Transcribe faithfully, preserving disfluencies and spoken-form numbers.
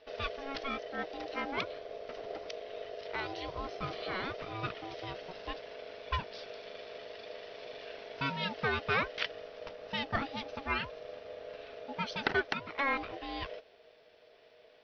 That refers to working camera. And you also have a naturally assisted boat. On the inside there, so you've got heaps of room. Bushes button and the